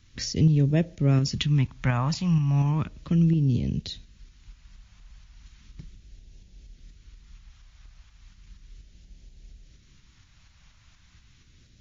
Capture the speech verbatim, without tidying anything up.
in your web browser to make browsing more convenient.